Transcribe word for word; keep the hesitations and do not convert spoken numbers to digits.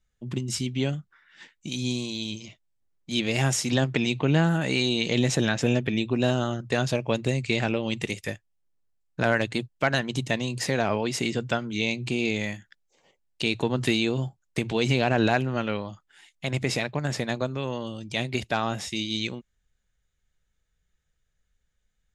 un principio y, y ves así la película y el desenlace en la película te vas a dar cuenta de que es algo muy triste. La verdad que para mí Titanic se grabó y se hizo tan bien que, que como te digo, te puede llegar al alma luego. En especial con la escena cuando Jack estaba así